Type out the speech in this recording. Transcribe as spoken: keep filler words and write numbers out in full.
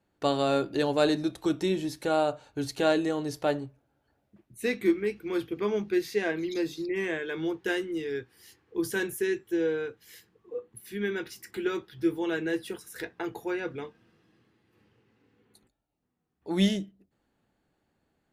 par, euh, et on va aller de l'autre côté jusqu'à jusqu'à aller en Espagne. Tu sais que mec, moi je peux pas m'empêcher à m'imaginer euh, la montagne euh, au sunset, euh, fumer ma petite clope devant la nature, ça serait incroyable, hein. Oui,